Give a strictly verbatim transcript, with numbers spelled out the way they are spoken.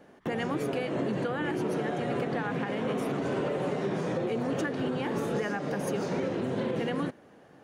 Tenemos que, y toda la sociedad tiene que trabajar en esto, en muchas líneas de adaptación. Tenemos